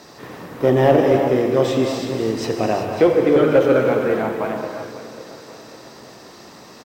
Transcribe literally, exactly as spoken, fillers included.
tener este, dosis eh, separadas. ¿Qué objetivo es el plazo de la cartera, Juan?